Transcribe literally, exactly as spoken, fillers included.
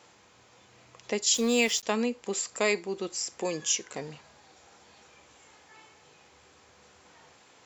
точнее штаны пускай будут с пончиками